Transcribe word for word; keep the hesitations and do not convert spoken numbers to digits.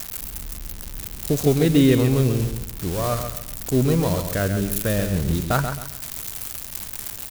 กูคงไม่ดีมั้งมึงหรือว่ากูไม่เหมาะกับการมีแฟนอย่างนี้ปะ